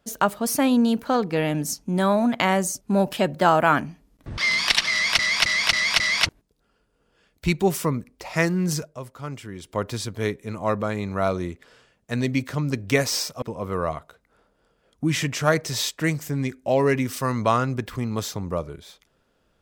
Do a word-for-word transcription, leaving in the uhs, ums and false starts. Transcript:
of Hosseini pilgrims known as Mokebdaran. People from tens of countries participate in Arba'in rally, and they become the guests of, of Iraq. We should try to strengthen the already firm bond between Muslim brothers.